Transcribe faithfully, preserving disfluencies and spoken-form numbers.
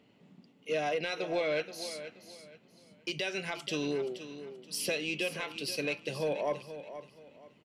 Yeah, in other words, it doesn't have to, so you don't have to select the whole op